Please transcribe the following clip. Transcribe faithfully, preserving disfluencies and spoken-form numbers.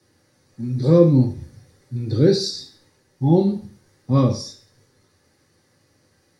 An dra-mañ, an dres, anv, azv.